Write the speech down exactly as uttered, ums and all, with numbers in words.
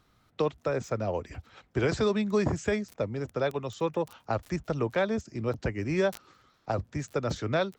torta de zanahoria. Pero ese domingo dieciséis también estará con nosotros artistas locales y nuestra querida artista nacional,